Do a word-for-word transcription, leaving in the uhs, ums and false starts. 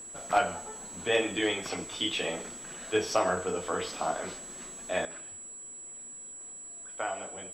I've been doing some teaching this summer for the first time, and found that when